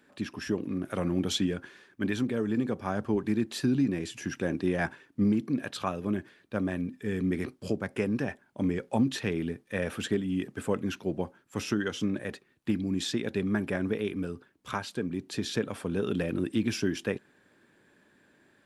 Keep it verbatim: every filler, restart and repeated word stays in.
diskussionen, er der nogen, der siger. Men det, som Gary Lineker peger på, det er det tidlige Nazi-Tyskland. Det er midten af trediverne, da man øh, med propaganda og med omtale af forskellige befolkningsgrupper forsøger sådan at dæmonisere dem, man gerne vil af med, presse dem lidt til selv at forlade landet, ikke søge stat.